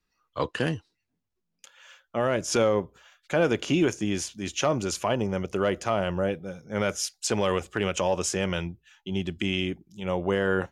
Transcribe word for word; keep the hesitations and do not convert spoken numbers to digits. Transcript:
Okay. All right. So kind of the key with these these chums is finding them at the right time, right? And that's similar with pretty much all the salmon. You need to be, you know, where